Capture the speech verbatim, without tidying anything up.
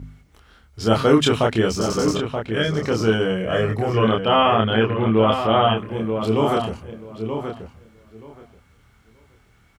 זה אחריות שלך כיזם, זה אחריות שלך כיזם. אין כזה, הארגון לא נתן, הארגון לא עשה, זה לא עובד ככה, זה לא עובד ככה.